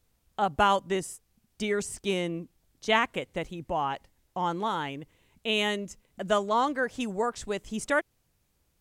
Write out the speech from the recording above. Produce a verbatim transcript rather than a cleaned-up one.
about this deerskin jacket that he bought online. And the longer he works with, he started